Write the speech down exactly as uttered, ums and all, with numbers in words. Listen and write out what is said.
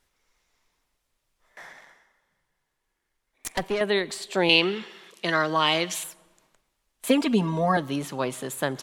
At the other extreme in our lives, seem to be more of these voices sometimes.